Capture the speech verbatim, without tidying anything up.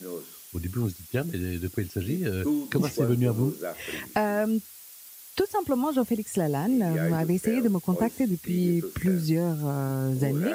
Au début, on se dit: «Tiens, mais de de quoi il s'agit?» heu, comment c'est venu à vous? Hem, tout simplement, Jean-Félix Lalanne, heu, avait essayé de me contacter depuis plusieurs, heu, années.